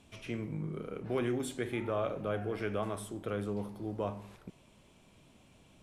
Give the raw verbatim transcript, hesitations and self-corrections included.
Čim bolji uspjehi, daj Bože danas, sutra iz ovog kluba